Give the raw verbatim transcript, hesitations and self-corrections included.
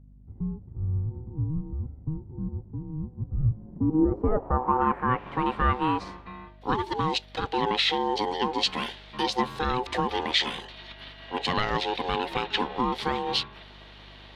twenty-five years. One of the most popular machines in the industry is the five twenty machine, which allows you to manufacture all frames